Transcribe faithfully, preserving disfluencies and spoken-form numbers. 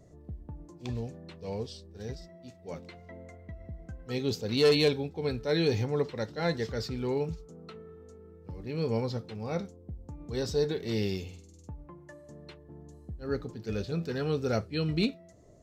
uno, dos, tres y cuatro. Me gustaría ahí algún comentario, dejémoslo por acá, ya casi lo abrimos, vamos a acomodar. Voy a hacer eh, una recapitulación. Tenemos Drapion B,